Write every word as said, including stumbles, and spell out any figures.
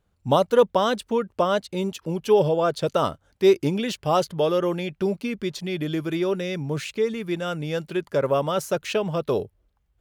માત્ર પાંચ ફૂટ પાંચ ઇંચ ઊંચો હોવા છતાં, તે ઇંગ્લિશ ફાસ્ટ બોલરોની ટૂંકી પિચની ડિલિવરીઓને મુશ્કેલી વિના નિયંત્રિત કરવામાં સક્ષમ હતો.